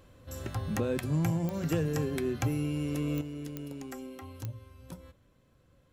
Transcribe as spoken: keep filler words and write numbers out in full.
बढ़ूं जल्दी।